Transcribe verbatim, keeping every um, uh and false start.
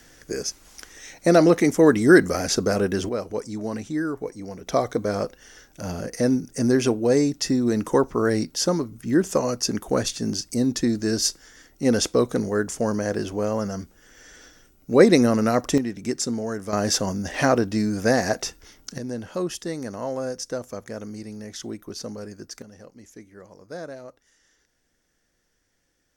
this. And I'm looking forward to your advice about it as well, what you want to hear, what you want to talk about. Uh, and, and there's a way to incorporate some of your thoughts and questions into this in a spoken word format as well. And I'm waiting on an opportunity to get some more advice on how to do that. And then hosting and all that stuff. I've got a meeting next week with somebody that's going to help me figure all of that out.